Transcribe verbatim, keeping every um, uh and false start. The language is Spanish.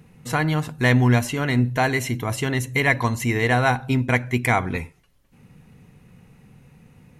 Con los años, la emulación en tales situaciones era considerada impracticable.